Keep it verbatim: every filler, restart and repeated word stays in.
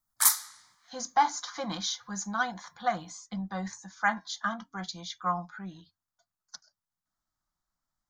His best finish was ninth place in both the French and British Grand Prix.